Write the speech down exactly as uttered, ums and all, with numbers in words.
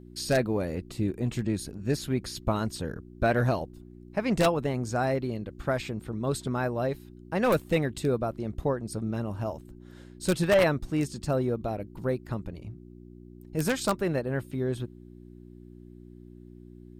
segue to introduce this week's sponsor, BetterHelp. Having dealt with anxiety and depression for most of my life, I know a thing or two about the importance of mental health. So today I'm pleased to tell you about a great company. Is there something that interferes with